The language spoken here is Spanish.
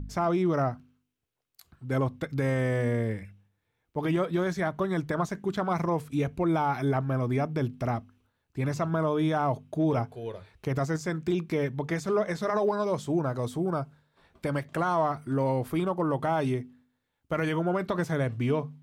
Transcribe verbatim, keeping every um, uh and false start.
esa vibra de los... Te- de Porque yo, yo decía, coño, el tema se escucha más rough y es por la, las melodías del trap. Tiene esas melodías oscuras Oscura. que te hacen sentir que... Porque eso, es lo, eso era lo bueno de Ozuna, que Ozuna te mezclaba lo fino con lo calle, pero llegó un momento que se desvió.